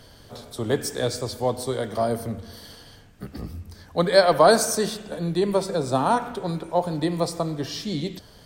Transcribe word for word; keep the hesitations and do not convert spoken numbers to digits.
zuletzt erst das Wort zu ergreifen. Und er erweist sich in dem, was er sagt und auch in dem, was dann geschieht,